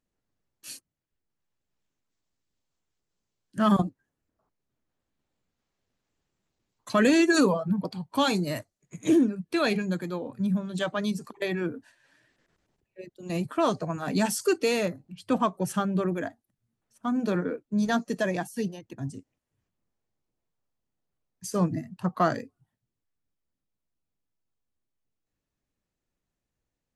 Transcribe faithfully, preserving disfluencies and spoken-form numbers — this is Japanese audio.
ああ、カレールーはなんか高いね。売ってはいるんだけど、日本のジャパニーズカレールー。えっとね、いくらだったかな、安くて、一箱さんドルぐらい。さんドルになってたら安いねって感じ。そうね、高い。